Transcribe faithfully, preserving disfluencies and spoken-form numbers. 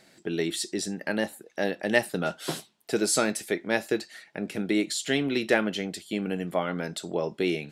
beliefs is an anathema to the scientific method and can be extremely damaging to human and environmental well-being.